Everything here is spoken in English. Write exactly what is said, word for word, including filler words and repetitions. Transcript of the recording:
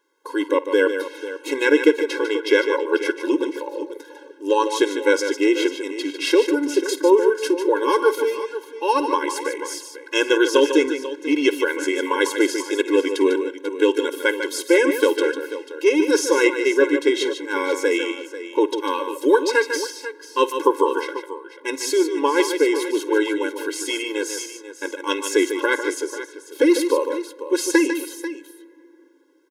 creep up there, Connecticut Attorney General Richard Blumenthal launched an investigation into children's exposure to pornography on MySpace and the resulting media frenzy and MySpace's inability to uh, build an effective spam filter gave the site a reputation as a, quote, uh, vortex of perversion. And soon MySpace was where you went for seediness and unsafe practices. Facebook was safe.